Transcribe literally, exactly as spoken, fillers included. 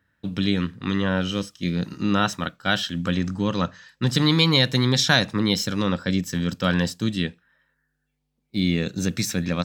Блин, у меня жесткий насморк, кашель, болит горло. Но тем не менее, это не мешает мне все равно находиться в виртуальной студии и записывать для вас